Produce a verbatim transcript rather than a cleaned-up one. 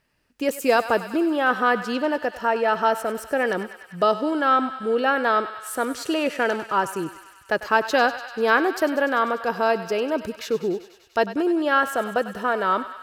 इत्यस्य पद्मिन्याः जीवनकथायाः संस्करणं बहूनां मूलानां संश्लेषणम् आसीत्, तथा च ज्ञानचन्द्र नामकः जैनभिक्षुः पद्मिन्या सम्बद्धानां